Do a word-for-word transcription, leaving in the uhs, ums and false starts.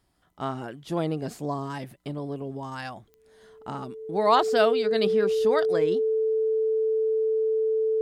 uh, joining us live in a little while. Um, we're also, you're going to hear shortly,